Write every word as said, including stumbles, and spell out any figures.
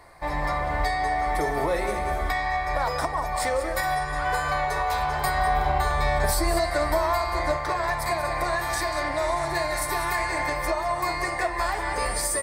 to wait. Now come on, children. I see that the walk of the clock's got a punch in the nose and it's starting to flow. I think I might be sick.